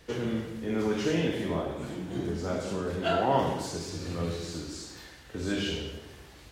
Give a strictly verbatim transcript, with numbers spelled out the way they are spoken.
In the latrine, if you like, because that's where he belongs. This is Moses' position.